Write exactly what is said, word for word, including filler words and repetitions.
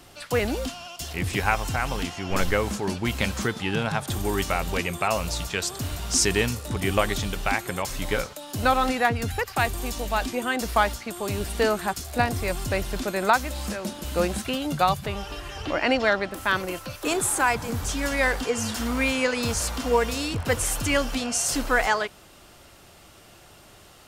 Twins? If you have a family, if you want to go for a weekend trip, you don't have to worry about weight imbalance. You just sit in, put your luggage in the back and off you go. Not only that you fit five people, but behind the five people you still have plenty of space to put in luggage, so going skiing, golfing, or anywhere with the family. Inside, the interior is really sporty, but still being super elegant.